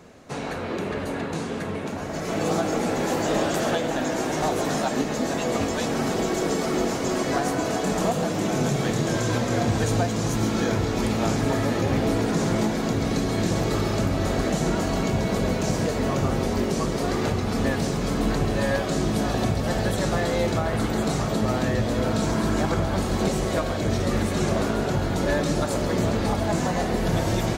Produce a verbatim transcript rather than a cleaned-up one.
Was ich gemacht habe,